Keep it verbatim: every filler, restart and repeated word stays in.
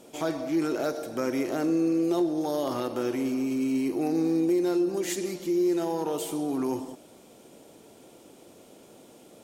الحج الأكبر أن الله بريء من المشركين ورسوله